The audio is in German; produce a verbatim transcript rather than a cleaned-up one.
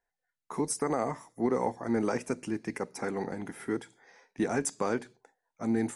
Kurz danach wurde auch eine Leichtathletik-Abteilung eingeführt, die alsbald an den